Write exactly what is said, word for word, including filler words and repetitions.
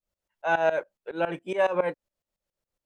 अ, लड़कियाँ बैठ